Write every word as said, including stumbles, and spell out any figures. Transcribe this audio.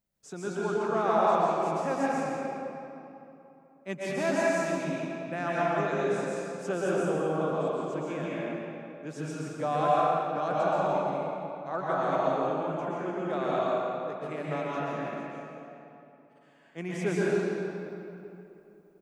Send this word trials, test me. And test me now in this, says the Lord of hosts. Again, this is God, God talking, our God, the one true God that cannot change. And he says,